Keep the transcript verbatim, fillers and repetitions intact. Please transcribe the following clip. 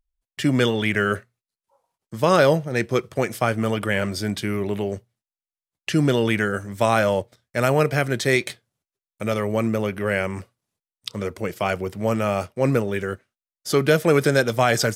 two milliliter vial, and they put zero point five milligrams into a little two milliliter vial. And I wound up having to take another one milligram, another zero point five with one, uh, one milliliter. So definitely within that device, I've